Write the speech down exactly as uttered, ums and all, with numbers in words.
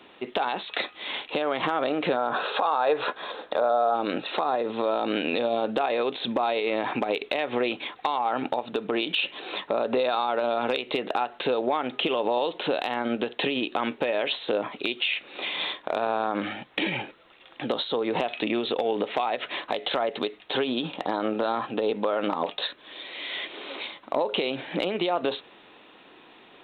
the task. Here we're having uh, five um, five um, uh, diodes by uh, by every arm of the bridge. Uh, they are uh, rated at uh, one kilovolt and three amperes uh, each. Um, so you have to use all the five. I tried with three and uh, they burn out. Okay, in the other